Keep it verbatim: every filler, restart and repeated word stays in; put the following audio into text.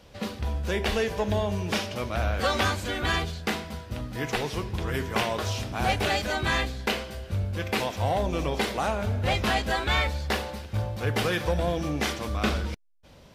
They played the Monster Mash. The Monster Mash. It was a graveyard smash. They played the mash. It caught on in a flash. They played the mash. They played the Monster Mash.